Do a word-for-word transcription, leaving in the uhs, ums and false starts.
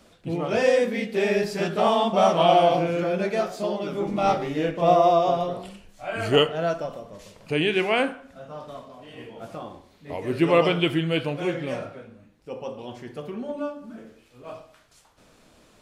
Pour éviter cet embarras, jeune garçon, ne vous mariez pas. Je... Attends, attends, attends. Ça y est, c'est vrai? Attends, attends, attends. Attends. Ah, mais c'est pas la peine de filmer ton truc, là. Tu vas pas te brancher. T'as tout le monde, là?